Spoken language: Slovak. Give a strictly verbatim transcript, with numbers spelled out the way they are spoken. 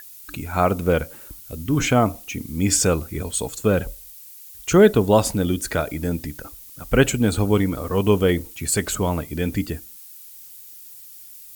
taký hardware, a duša či myseľ jeho software. Čo je to vlastne ľudská identita? A prečo dnes hovoríme o rodovej či sexuálnej identite?